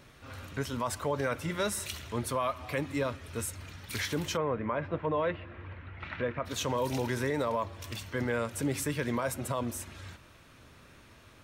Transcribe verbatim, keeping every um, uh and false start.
ein bisschen was Koordinatives. Und zwar kennt ihr das bestimmt schon, oder die meisten von euch. Vielleicht habt ihr es schon mal irgendwo gesehen, aber ich bin mir ziemlich sicher, die meisten haben es